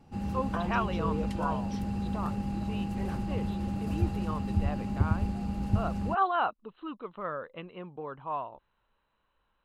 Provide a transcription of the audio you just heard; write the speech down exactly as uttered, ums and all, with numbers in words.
Oh, Callie on the phone. Start. See, insist. And easy on the debit guy. Up, well up, the fluke of her, and inboard haul.